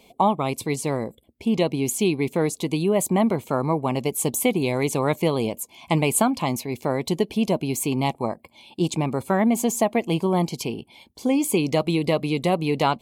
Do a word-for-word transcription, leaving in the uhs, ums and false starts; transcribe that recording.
All rights reserved. P W C refers to the U S member firm or one of its subsidiaries or affiliates, and may sometimes refer to the P W C network. Each member firm is a separate legal entity. Please see w w w dot